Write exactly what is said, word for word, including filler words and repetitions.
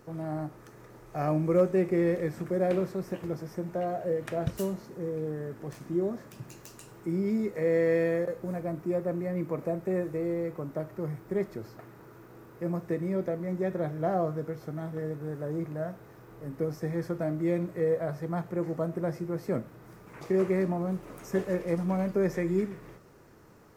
una, a un brote que supera los, los sesenta eh, casos eh, positivos y eh, una cantidad también importante de contactos estrechos. Hemos tenido también ya traslados de personas de, de la isla, entonces eso también eh, hace más preocupante la situación. Creo que es momento, es momento de seguir